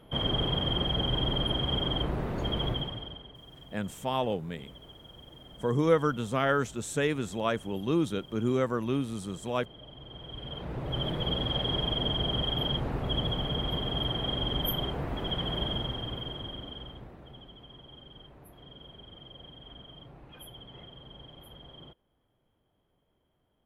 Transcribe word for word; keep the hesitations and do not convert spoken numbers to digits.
and follow me. For whoever desires to save his life will lose it, but whoever loses his life